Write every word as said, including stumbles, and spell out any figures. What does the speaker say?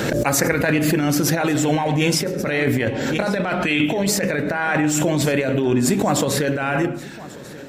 A Secretaria de Finanças realizou uma audiência prévia para debater com os secretários, com os vereadores e com a sociedade